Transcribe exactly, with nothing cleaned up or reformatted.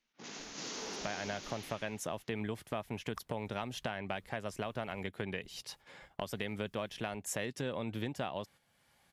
bei einer Konferenz auf dem Luftwaffenstützpunkt Ramstein bei Kaiserslautern angekündigt. Außerdem wird Deutschland Zelte und Winteraus